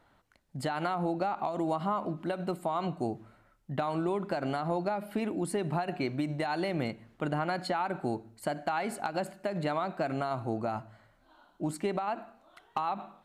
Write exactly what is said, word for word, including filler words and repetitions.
जाना होगा और वहाँ उपलब्ध फॉर्म को डाउनलोड करना होगा। फिर उसे भर के विद्यालय में प्रधानाचार्य को सत्ताईस अगस्त तक जमा करना होगा। उसके बाद आप